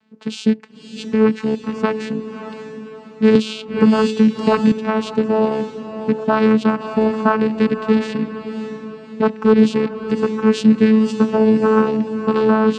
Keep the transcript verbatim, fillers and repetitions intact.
Seek spiritual perfection. This, the most important task of all, requires our wholehearted dedication. What good is it if a person gains the whole world, but allows